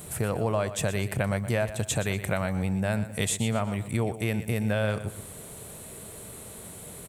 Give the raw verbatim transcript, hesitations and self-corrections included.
féle olajcserékre, meg gyertyacserékre, meg minden, és nyilván mondjuk jó, én, én